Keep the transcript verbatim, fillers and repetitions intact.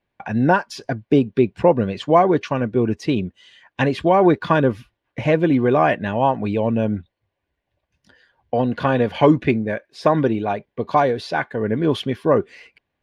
And that's a big, big problem. It's why we're trying to build a team. And it's why we're kind of heavily reliant now, aren't we, on um, on kind of hoping that somebody like Bukayo Saka and Emil Smith-Rowe